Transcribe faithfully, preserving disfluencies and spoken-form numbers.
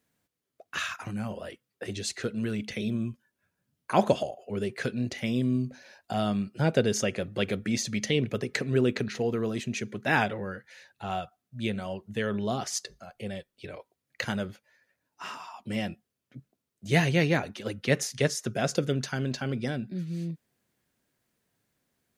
I don't know, like they just couldn't really tame alcohol, or they couldn't tame, um, not that it's like a, like a beast to be tamed, but they couldn't really control their relationship with that, or, uh, you know, their lust uh, in it, you know, kind of, oh, man. Yeah. Yeah. Yeah. Like gets, gets the best of them time and time again. Mm-hmm.